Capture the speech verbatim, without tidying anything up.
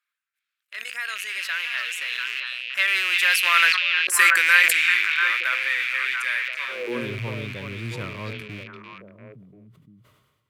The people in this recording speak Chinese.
M V 开头是一个小女孩的声音 ，Harry we just wanna say goodnight to you， 然后搭配 Harry 在透明玻璃后面，感觉是想要吐。